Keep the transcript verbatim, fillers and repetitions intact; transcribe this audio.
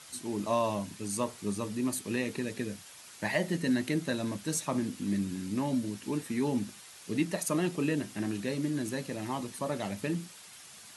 مسؤول، اه بالظبط بالظبط، دي مسؤوليه كده كده. فحته انك انت لما بتصحى من من النوم وتقول في يوم، ودي بتحصل لنا كلنا، انا مش جاي مني اذاكر، انا هقعد اتفرج على فيلم.